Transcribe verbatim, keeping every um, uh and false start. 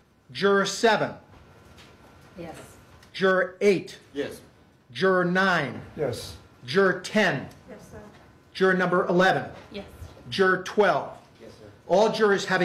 Juror seven. Yes. Juror eight. Yes. Juror nine. Yes. Juror ten. Yes, sir. Juror number eleven. Yes. Juror twelve. Yes, sir. All jurors having